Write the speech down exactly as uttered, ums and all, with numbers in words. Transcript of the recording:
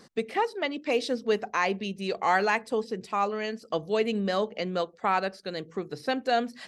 Because many patients with I B D are lactose intolerant, avoiding milk and milk products is going to improve the symptoms.